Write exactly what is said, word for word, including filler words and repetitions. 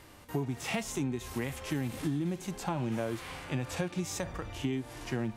We'll be testing this riff during limited time windows in a totally separate queue during